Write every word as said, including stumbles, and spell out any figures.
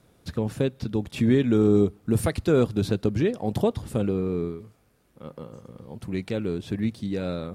Parce qu'en fait, donc, tu es le, le facteur de cet objet, entre autres, enfin, le, euh, en tous les cas, le, celui qui a